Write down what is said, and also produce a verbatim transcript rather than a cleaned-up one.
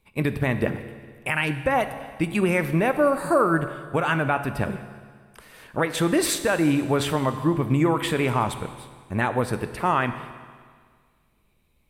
into the pandemic. And I bet that you have never heard what I'm about to tell you. All right, so this study was from a group of New York City hospitals, and that was at the time